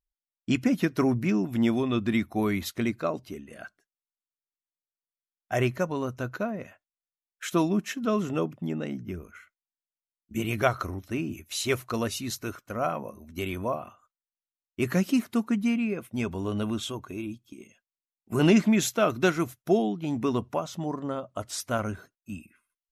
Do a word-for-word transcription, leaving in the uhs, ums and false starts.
И Петя трубил в него над рекой, скликал телят. А река была такая, что лучше, должно быть, не найдешь. Берега крутые, все в колосистых травах, в деревах. И каких только дерев не было на высокой реке. В иных местах даже в полдень было пасмурно от старых ив.